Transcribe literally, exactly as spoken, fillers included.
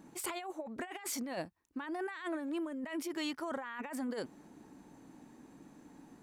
सायाव हब्रागासिनो मानोना आं नोंनि मोनदांथि गैयैखौ रागा जोंदों।